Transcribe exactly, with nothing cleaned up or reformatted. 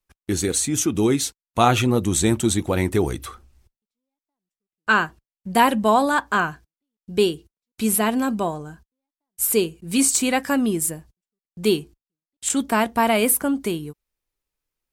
Exercício dois, página duzentos e quarenta e oito. A. Dar bola a. B. Pisar na bola. C. Vestir a camisa. D. Chutar para escanteio.